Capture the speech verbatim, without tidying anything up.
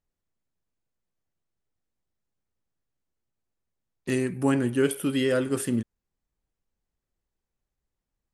Eh, bueno, yo estudié algo similar.